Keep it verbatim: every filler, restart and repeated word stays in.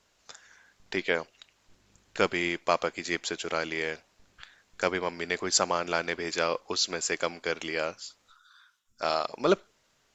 ठीक है। कभी पापा की जेब से चुरा लिए, कभी मम्मी ने कोई सामान लाने भेजा उसमें से कम कर लिया। आ, मतलब